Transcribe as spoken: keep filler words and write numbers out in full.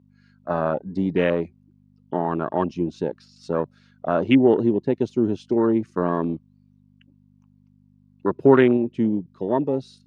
uh, D-Day on uh, on June sixth. So uh, he will he will take us through his story from reporting to Columbus